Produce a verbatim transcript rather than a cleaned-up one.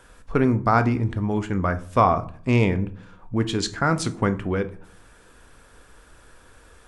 putting body into motion by thought, and, which is consequent to it,